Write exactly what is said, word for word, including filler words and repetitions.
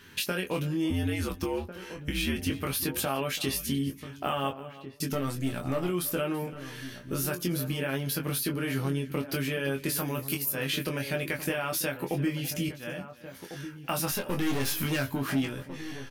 tady odměněný za to, že ti prostě přálo štěstí a ti to nazbírat. Na druhou stranu, za tím sbíráním se prostě budeš honit, protože ty samolepky chceš, je to mechanika, která se jako objeví v té hře a zase odejde v nějakou chvíli.